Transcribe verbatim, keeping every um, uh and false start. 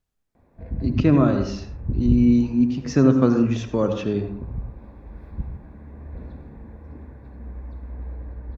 E que mais? E o que, que você anda fazendo de esporte aí?